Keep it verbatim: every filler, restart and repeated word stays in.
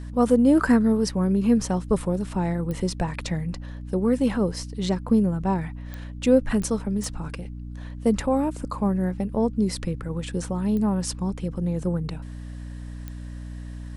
While the newcomer was warming himself before the fire with his back turned, the worthy host, Jacquin Labarre, drew a pencil from his pocket, then tore off the corner of an old newspaper which was lying on a small table near the window.